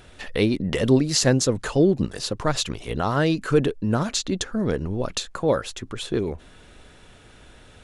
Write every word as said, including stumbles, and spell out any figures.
A deadly sense of coldness oppressed me, and I could not determine what course to pursue.